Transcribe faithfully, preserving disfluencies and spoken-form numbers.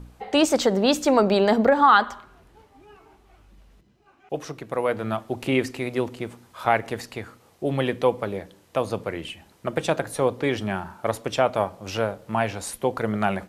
тисяча двісті мобільних бригад. Обшуки проведено у київських відділків, харківських, у Мелітополі та в Запоріжжі. На початок цього тижня розпочато вже майже сто кримінальних